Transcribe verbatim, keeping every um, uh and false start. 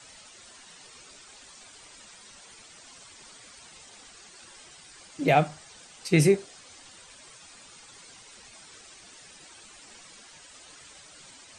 Ya, sí, sí.